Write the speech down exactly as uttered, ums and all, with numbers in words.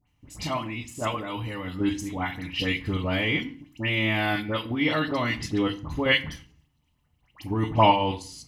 It's Tony, Sourdough, here with Lucy Whack and Shea Kool-Aid, and we are going to do a quick RuPaul's